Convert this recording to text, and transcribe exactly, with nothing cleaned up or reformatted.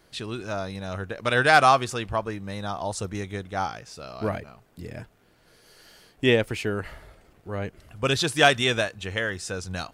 She, uh, you know, her, but her dad obviously probably may not also be a good guy. So I right, don't know. yeah, yeah, for sure, right. But it's just the idea that Jaehaerys says no.